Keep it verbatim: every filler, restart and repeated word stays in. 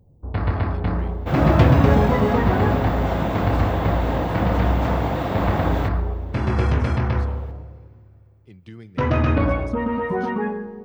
In doing that,